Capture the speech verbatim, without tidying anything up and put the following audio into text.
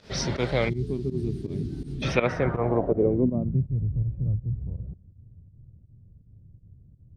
Sì, perché non importa cosa fai. Ci sarà sempre un gruppo di longobardi che riconoscerà il tuo sforzo.